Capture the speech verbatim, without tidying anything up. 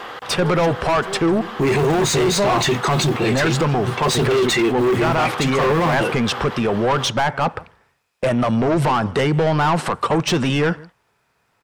Thibodeau Part two. We have also started contemplating there's the, move. the possibility of moving back to Colorado. DraftKings put the awards back up, and the move on Daboll now for Coach of the Year.